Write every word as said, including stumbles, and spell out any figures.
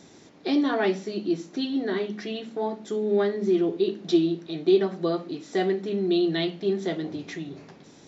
N R I C is T nine three four two one zero eight J and date of birth is seventeen May nineteen seventy three